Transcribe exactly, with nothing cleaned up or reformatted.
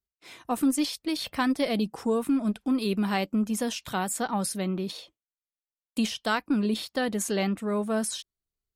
Offensichtlich kannte er die Kurven und Unebenheiten dieser Straße auswendig. Die starken Lichter des Land Rovers